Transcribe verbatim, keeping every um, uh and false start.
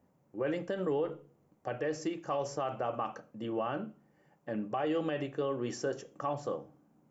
Wellington Road, Pardesi Khalsa Dhammak Diwan, and Biomedical Research Council.